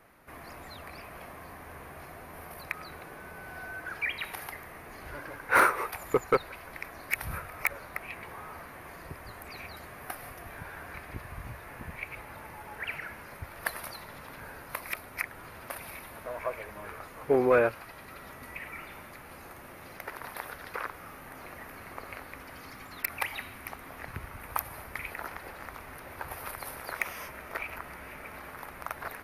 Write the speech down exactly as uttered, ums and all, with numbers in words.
ほんまや。